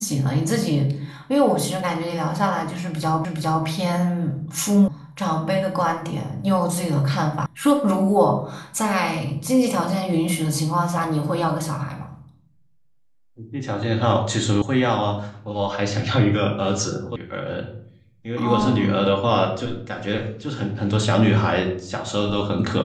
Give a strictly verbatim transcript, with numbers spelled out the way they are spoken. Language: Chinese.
己呢？你自己，因为我其实感觉你聊下来就是比较是比较偏父母长辈的观点，你有自己的看法，说如果在经济条件允许的情况下，你会要个小孩吗？经济条件好，其实会要啊，我还想要一个儿子或女儿，因为如果是女哦，儿的话，就感觉就是很很多小女孩小时候都很可